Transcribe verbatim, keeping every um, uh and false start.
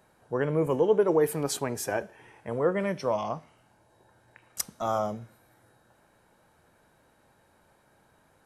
We're going to move a little bit away from the swing set, and we're going to draw um,